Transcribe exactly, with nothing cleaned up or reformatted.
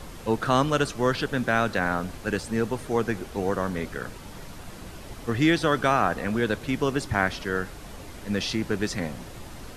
O come, let us worship and bow down. Let us kneel before the Lord our Maker. For he is our God, and we are the people of his pasture and the sheep of his hand.